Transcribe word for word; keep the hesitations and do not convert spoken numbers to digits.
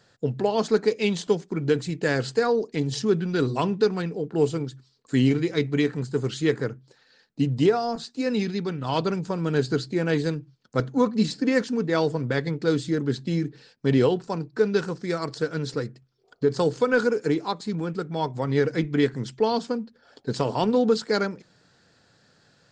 om plaaslike enstofproduksie te herstel en sodoende langtermyn oplossings vir hierdie uitbrekings te verseker. Die D A steun hierdie benadering van minister Steenhuisen, wat ook die streeksmodel van back and closure bestuur met die hulp van kundige veeartse insluit. Dit sal vinniger reaksie moontlik maak wanneer uitbrekings plaasvind, dit sal handel beskerm